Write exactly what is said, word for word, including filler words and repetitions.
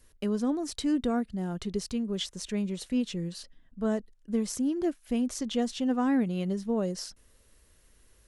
It was almost too dark now to distinguish the stranger's features, but there seemed a faint suggestion of irony in his voice.